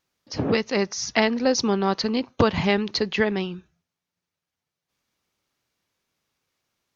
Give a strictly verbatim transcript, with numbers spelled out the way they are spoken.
with its endless monotony put him to dreaming.